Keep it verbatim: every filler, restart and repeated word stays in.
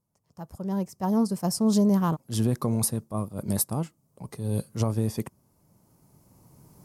ta première expérience de façon générale? Je vais commencer par mes stages. Donc, euh, j'avais effectué